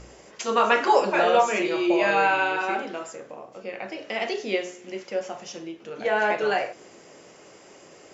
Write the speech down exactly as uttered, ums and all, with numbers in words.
No, but Michael loves Singapore yeah. already. He really loves Singapore. Okay, I think I think he has lived here sufficiently to like yeah, kind to of like